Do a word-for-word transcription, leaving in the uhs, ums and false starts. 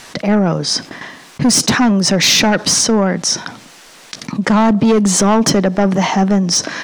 arrows, whose tongues are sharp swords. God be exalted above the heavens,